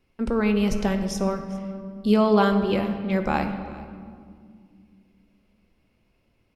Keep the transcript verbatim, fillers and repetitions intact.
Contemporaneous dinosaur Eolambia nearby.